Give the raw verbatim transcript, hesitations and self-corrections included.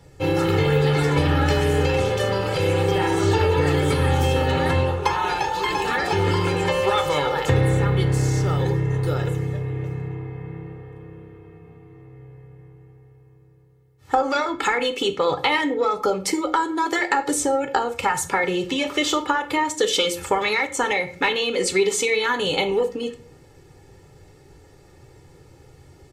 Hello, party people, and welcome to another episode of Cast Party, the official podcast of Shays Performing Arts Center. My name is Rita Sirianni, and with me